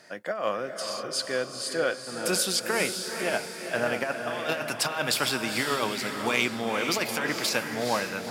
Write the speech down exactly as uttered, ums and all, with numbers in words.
like, oh, that's that's good, let's do it. And then, this was great, yeah. And then I got, at the time, especially the euro was like way more. It was like thirty percent more than